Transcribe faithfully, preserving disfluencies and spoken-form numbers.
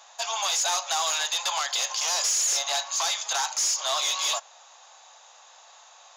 Mo is out now already in the market. Yes. And it had five tracks. No, you, you